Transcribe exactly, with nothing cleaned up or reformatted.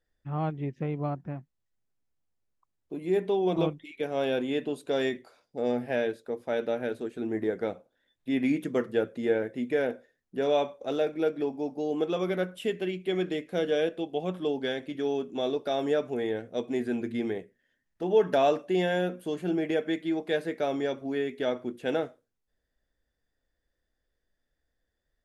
हाँ जी, सही बात है। तो ये तो मतलब और ठीक है, हाँ यार, ये तो उसका एक अ, है, इसका फायदा है सोशल मीडिया का, कि रीच बढ़ जाती है, ठीक है। जब आप अलग अलग लोगों को, मतलब अगर अच्छे तरीके में देखा जाए तो बहुत लोग हैं कि जो मान लो कामयाब हुए हैं अपनी जिंदगी में, तो वो डालते हैं सोशल मीडिया पे कि वो कैसे कामयाब हुए, क्या कुछ है ना।